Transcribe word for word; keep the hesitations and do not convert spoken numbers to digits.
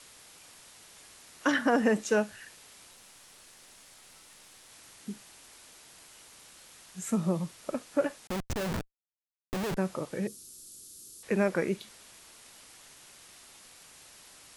じゃそう。え、なんか、え、え、なんか、いき